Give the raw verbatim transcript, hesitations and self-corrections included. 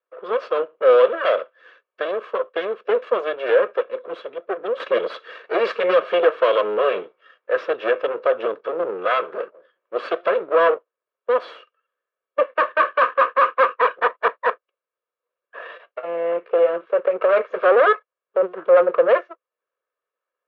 Acusação. Olha, tenho, tenho, tenho que fazer dieta e conseguir por alguns quilos. Eis que minha filha fala, mãe, essa dieta não está adiantando nada. Você está igual. Posso? É, criança, tem como é que você falou? Lá no começo?